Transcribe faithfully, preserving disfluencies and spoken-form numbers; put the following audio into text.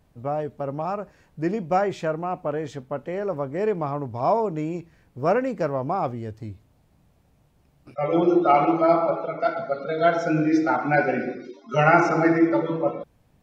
ભાઈ પરમાર, દિલીપભાઈ શર્મા, પરેશ પટેલ વગેરે મહાનુભાવોની વરણી કરવામાં આવી હતી. તલોદ તાલુકા પત્રકાર પત્રકાર સંઘની સ્થાપના કરી. ઘણા સમયથી તલોદ